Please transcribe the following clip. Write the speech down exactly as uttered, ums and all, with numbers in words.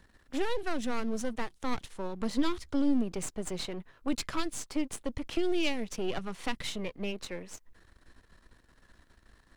Jean Valjean was of that thoughtful but not gloomy disposition which constitutes the peculiarity of affectionate natures.